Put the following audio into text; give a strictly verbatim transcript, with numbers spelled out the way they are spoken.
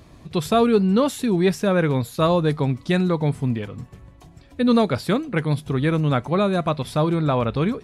Otosaurio no se hubiese avergonzado de con quién lo confundieron. En una ocasión reconstruyeron una cola de apatosaurio en laboratorio